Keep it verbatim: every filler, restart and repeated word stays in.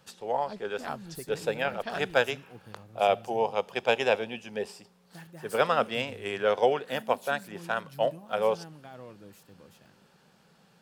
Histoire que le, le Seigneur a préparé euh, pour préparer la venue du Messie. C'est vraiment bien et le rôle important que les femmes ont. Alors,